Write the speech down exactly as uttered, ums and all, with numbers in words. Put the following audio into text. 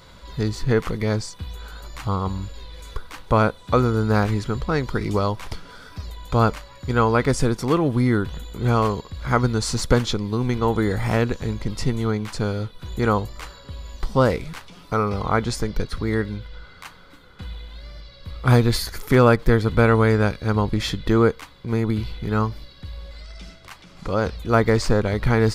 his hip, I guess. Um, but other than that, he's been playing pretty well. But, you know, like I said, it's a little weird, you know, having the suspension looming over your head and continuing to, you know, play. I don't know. I just think that's weird. And I just feel like there's a better way that M L B should do it, maybe, you know. But like I said, I kind of